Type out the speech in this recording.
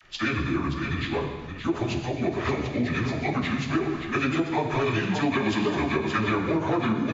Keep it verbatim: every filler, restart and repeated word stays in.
Standing there as Andy's right, here comes a couple of the hells closing in from other chiefs' village, and they kept on piling in until there was a little that was in there more hardly